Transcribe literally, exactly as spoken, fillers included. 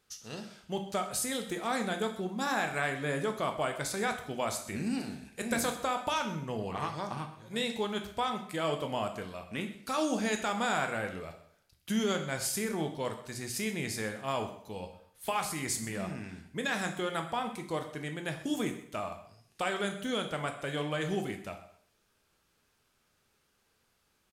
Eh? Mutta silti aina joku määräilee joka paikassa jatkuvasti, mm. että se ottaa pannuun. Aha, aha. Niin kuin nyt pankkiautomaatilla. Niin? Kauheeta määräilyä. Työnnä sirukorttisi siniseen aukkoon. Fasismia. Mm. Minähän työnnän pankkikorttini minne huvittaa. Tai olen työntämättä, jolla ei huvita.